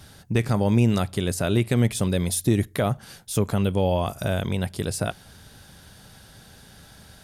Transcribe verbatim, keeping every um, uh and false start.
Det kan vara min akilleshäl. Lika mycket som det är min styrka så kan det vara eh, min akilleshäl.